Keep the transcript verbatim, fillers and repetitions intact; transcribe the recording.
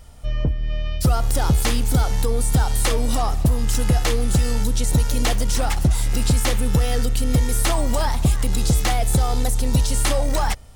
Drop top, flip flop, don't stop, so hot. Boom, trigger on you, we'll just make another drop. Bitches everywhere looking at me, so what? The bitch is bad, so I'm asking bitches, so what?